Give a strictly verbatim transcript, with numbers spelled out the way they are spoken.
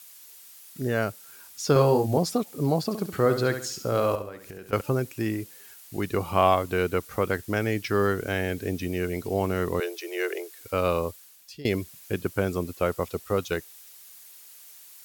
Yeah. So most of most of the projects, uh, like uh, definitely, we do have the, the product manager and engineering owner or engineering uh, team. It depends on the type of the project.